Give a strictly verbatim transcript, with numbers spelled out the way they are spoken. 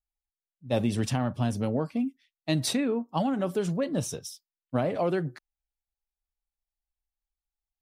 that these retirement plans have been working. And two, I want to know if there's witnesses, right? Are there